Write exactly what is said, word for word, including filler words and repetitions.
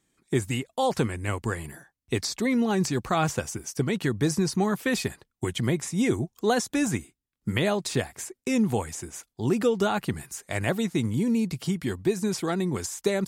is the ultimate no-brainer. It streamlines your processes to make your business more efficient, which makes you less busy. Mail checks, invoices, legal documents, and everything you need to keep your business running with Stamps